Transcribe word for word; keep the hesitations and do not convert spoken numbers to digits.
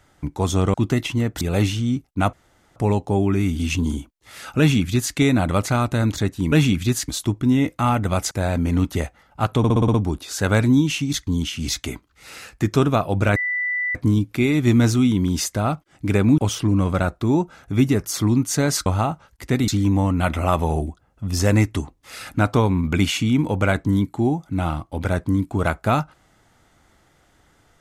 Kozorog skutečně leží na polokouli jižní. Leží vždycky na dvacátém třetím leží vždycky stupni a dvacáté minutě, a to buď severní šířky šířky. Tyto dva obratníky vymezují místa, kde může o slunovratu vidět slunce z koha, který přímo nad hlavou, v zenitu. Na tom bližším obratníku, na obratníku raka,